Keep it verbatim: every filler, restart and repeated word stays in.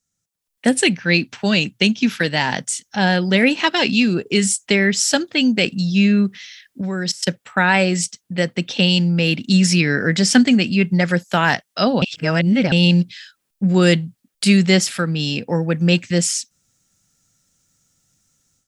That's a great point. Thank you for that. Uh, Larry, how about you? Is there something that you were surprised that the cane made easier, or just something that you'd never thought, oh, you know, a cane would do this for me or would make this